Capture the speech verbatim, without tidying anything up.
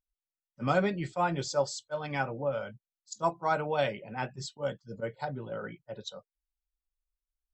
The moment you find yourself spelling out a word, stop right away and add this word to the vocabulary editor.